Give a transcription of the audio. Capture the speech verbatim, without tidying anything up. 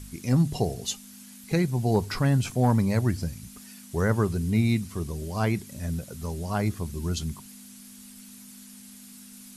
the impulse capable of transforming everything, wherever the need for the light and the life of the risen